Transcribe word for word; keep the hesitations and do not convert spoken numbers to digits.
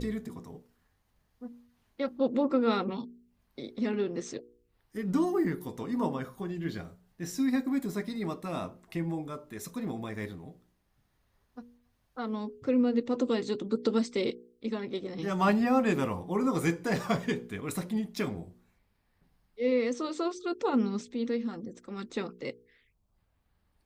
てるってこと？いや、ぼ僕があの、いやるんですよ。え、どういうこと？今お前ここにいるじゃん。で、数百メートル先にまた検問があって、そこにもお前がいるの？あ、あの、車でパトカーでちょっとぶっ飛ばしていかなきゃいけないいや、んです。間に合わねえだろ。俺の方が絶対早いって。俺先に行っちゃうもん。ええそう、そうすると、あの、スピード違反で捕まっちゃうんで。